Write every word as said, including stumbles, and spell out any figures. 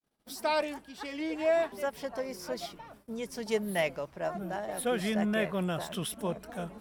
W starym Kisielinie. Zawsze to jest coś niecodziennego, prawda? Coś innego nas tu spotka.